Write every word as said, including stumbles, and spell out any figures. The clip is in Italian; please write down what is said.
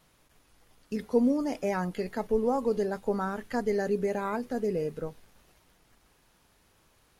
Il comune è anche il capoluogo della comarca della Ribera Alta del Ebro.